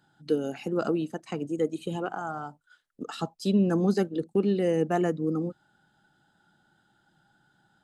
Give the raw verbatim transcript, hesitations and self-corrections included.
د حلوة أوي، فاتحة جديدة دي فيها بقى حاطين نموذج لكل بلد ونمو